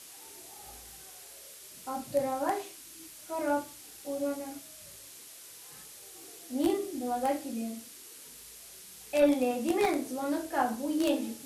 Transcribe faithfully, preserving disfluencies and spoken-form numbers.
Абдурабаш харап урона. Мин была тебе. Элледи мен звонокка буенжик